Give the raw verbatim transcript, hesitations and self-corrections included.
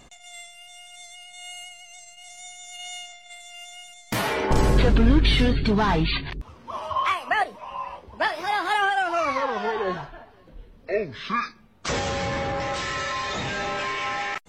The Bluetooth device. Hey, Brody. Brody, hold on, hold on, hold on, hold on, hold on, hold on. Oh, shit.